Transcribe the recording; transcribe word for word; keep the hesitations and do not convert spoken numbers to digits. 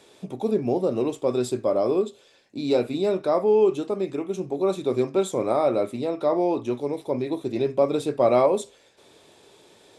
un poco de moda, ¿no? Los padres separados. Y al fin y al cabo, yo también creo que es un poco la situación personal. Al fin y al cabo, yo conozco amigos que tienen padres separados